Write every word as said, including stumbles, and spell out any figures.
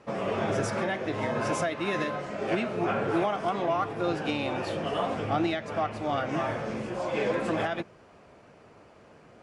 Is this connected here? It's this idea that we, we want to unlock those games on the Xbox One from having